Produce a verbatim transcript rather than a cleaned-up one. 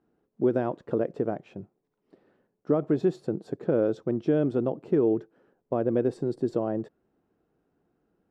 without collective action. Drug resistance occurs when germs are not killed by the medicines designed